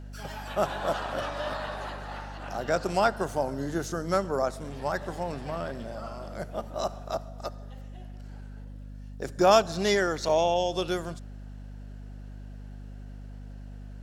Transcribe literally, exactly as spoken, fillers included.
I got the microphone. You just remember, I said, the microphone's mine now. If God's near, it's all the difference.